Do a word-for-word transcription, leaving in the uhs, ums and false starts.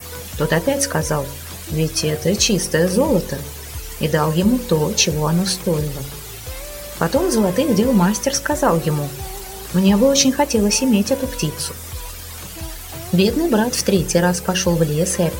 Тот опять сказал: «Ведь это чистое золото», и дал ему то, чего оно стоило. Потом золотых дел мастер сказал ему: «Мне бы очень хотелось иметь эту птицу». Бедный брат в третий раз пошел в лес и